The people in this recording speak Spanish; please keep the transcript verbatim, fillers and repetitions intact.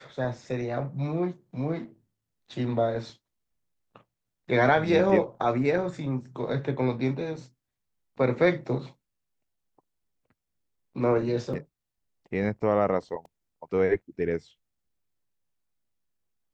O sea, sería muy, muy chimba eso. Llegar a Definitiv- viejo, a viejo sin, co- este, con los dientes perfectos, una belleza. Tienes toda la razón. No te voy a discutir eso.